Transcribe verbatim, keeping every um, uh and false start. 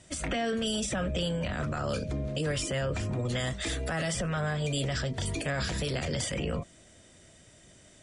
Tell me something about yourself muna para sa mga hindi nakakilala sa'yo.